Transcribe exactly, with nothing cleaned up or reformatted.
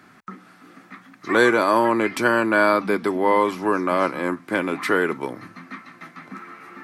Later on, it turned out that the walls were not impenetrable.